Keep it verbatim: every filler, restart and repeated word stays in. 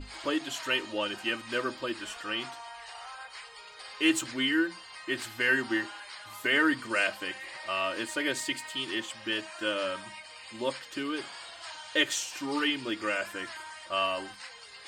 play Distraint one if you have never played Distraint. It's weird. It's very weird. Very graphic. Uh, it's like a sixteen-ish bit um, look to it. Extremely graphic. Uh,